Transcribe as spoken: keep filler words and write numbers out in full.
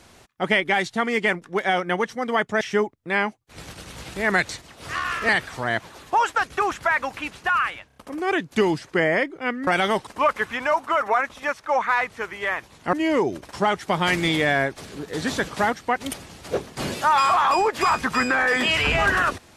Okay, guys, tell me again. Uh, now, which one do I press shoot now? Damn it. Ah, crap. Who's the douchebag who keeps dying? I'm not a douchebag. I'm... Right, I'll go... Look, if you're no good, why don't you just go hide to the end? I'm new. Crouch behind the, uh... Is this a crouch button? Ah, who dropped the grenade? Idiot!